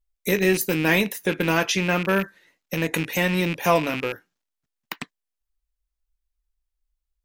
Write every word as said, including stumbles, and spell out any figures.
It is the ninth Fibonacci number and a companion Pell number.